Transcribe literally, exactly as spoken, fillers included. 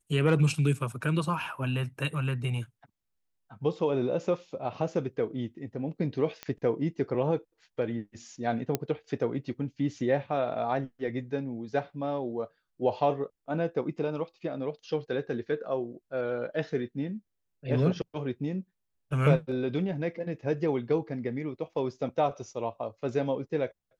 هي بلد مش نظيفة، فالكلام ده صح ولا الت... ولا الدنيا؟ بص، هو للاسف حسب التوقيت. انت ممكن تروح في التوقيت يكرهك في باريس. يعني انت ممكن تروح في توقيت يكون فيه سياحه عاليه جدا وزحمه و... وحر. انا التوقيت اللي انا رحت فيه، انا رحت شهر ثلاثة اللي فات، او آه اخر اتنين، اخر ايوه. شهر اتنين. تمام. فالدنيا هناك كانت هاديه والجو كان جميل وتحفه، واستمتعت الصراحه. فزي ما قلت لك،